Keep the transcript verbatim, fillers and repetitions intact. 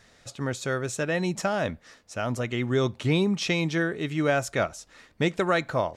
customer service at any time. Sounds like a real game changer if you ask us. Make the right call.